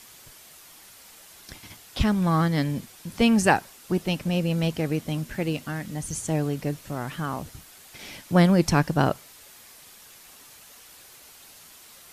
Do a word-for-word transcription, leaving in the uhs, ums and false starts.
ChemLawn and things that we think maybe make everything pretty aren't necessarily good for our health. When we talk about